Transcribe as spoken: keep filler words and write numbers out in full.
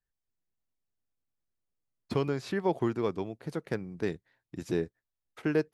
저는 실버 골드가 너무 쾌적했는데 이제 플랫